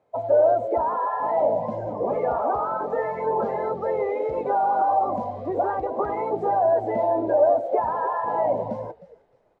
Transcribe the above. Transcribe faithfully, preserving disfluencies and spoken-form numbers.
The sky, we are hunting with the eagles. It's like a princess in the sky.